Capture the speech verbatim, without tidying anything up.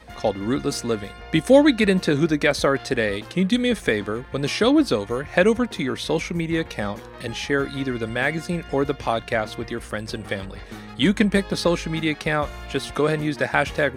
called Rootless Living. Before we get into who the guests are today, can you do me a favor? When the show is over, head over to your social media account and share either the magazine or the podcast with your friends and family. You can pick the social media account. Just go ahead and use the hashtag